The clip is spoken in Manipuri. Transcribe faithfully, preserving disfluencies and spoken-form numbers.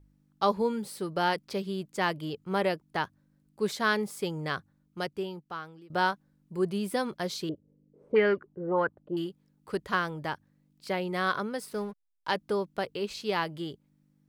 ꯑꯍꯨꯝ ꯁꯨꯕ ꯆꯍꯤꯆꯥꯒꯤ ꯃꯔꯛꯇ ꯀꯨꯁꯥꯟꯁꯤꯡꯅ ꯃꯇꯦꯡ ꯄꯥꯡꯂꯤꯕ ꯕꯨꯗꯙꯤꯖꯝ ꯑꯁꯤ ꯁꯤꯜꯛ ꯔꯣꯗꯀꯤ ꯈꯨꯠꯊꯥꯡꯗ ꯆꯥꯏꯅꯥ ꯑꯃꯁꯨꯡ ꯑꯇꯣꯞꯄ ꯑꯦꯁꯤꯌꯥꯒꯤ